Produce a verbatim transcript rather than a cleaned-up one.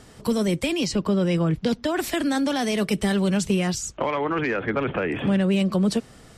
codo de tenis o codo de golf. Doctor Fernando Ladero, ¿qué tal? Buenos días. Hola, buenos días. ¿Qué tal estáis? Bueno, bien, con mucho